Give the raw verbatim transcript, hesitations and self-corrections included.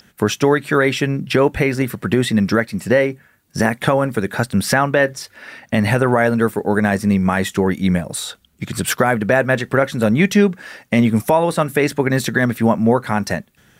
For story curation, Joe Paisley for producing and directing today, Zach Cohen for the custom sound beds, and Heather Rylander for organizing the My Story emails. You can subscribe to Bad Magic Productions on YouTube, and you can follow us on Facebook and Instagram if you want more content.